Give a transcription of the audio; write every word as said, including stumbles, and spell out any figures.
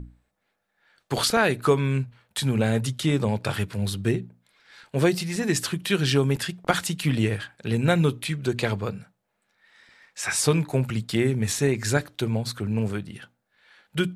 Pour ça, et comme tu nous l'as indiqué dans ta réponse B, on va utiliser des structures géométriques particulières, les nanotubes de carbone. Ça sonne compliqué, mais c'est exactement ce que le nom veut dire. De